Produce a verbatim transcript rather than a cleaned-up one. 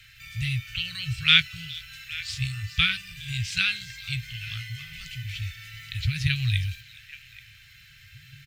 de toros flacos, sin pan ni sal y tomando agua sucia. Eso decía Bolívar.